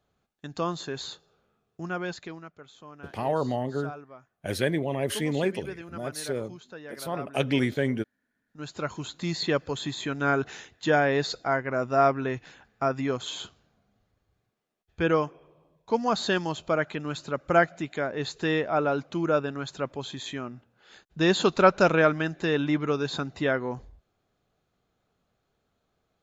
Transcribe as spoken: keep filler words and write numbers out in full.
Entonces, una vez que una persona the power monger, salva, as anyone I've seen lately, that's, uh, that's not an ugly thing to Nuestra justicia posicional ya es agradable a Dios. Pero, ¿cómo hacemos para que nuestra práctica esté a la altura de nuestra posición? De eso trata realmente el libro de Santiago.